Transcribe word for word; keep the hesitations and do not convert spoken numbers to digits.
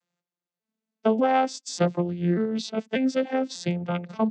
The last several years of things that have seemed uncomfortable.